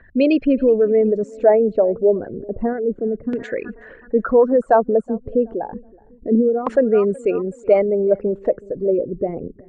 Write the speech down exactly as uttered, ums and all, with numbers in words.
Many people remembered a strange old woman, apparently from the country, who called herself Missus Pegler, and who would often been seen standing looking fixedly at the bank.